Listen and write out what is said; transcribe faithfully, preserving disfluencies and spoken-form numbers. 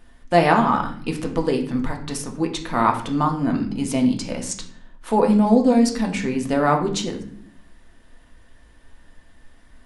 They are, if the belief and practice of witchcraft among them is any test, for in all those countries there are witches.